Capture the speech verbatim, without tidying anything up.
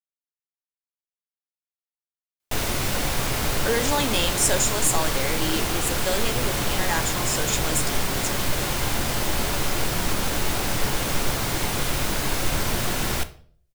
Originally named Socialist Solidarity, it is affiliated with the International Socialist Committee.